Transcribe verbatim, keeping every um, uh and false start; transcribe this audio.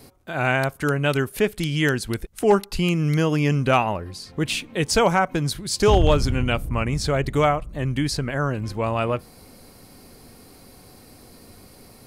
after another fifty years with fourteen million dollars, which it so happens still wasn't enough money, so I had to go out and do some errands while I left